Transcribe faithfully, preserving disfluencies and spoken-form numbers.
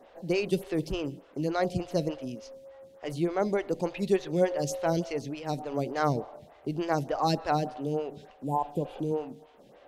at the age of thirteen, in the nineteen seventies. As you remember, the computers weren't as fancy as we have them right now. They didn't have the iPads, no laptops, no